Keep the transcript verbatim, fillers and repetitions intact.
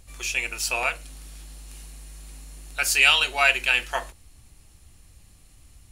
pushing it aside. That's the only way to gain proper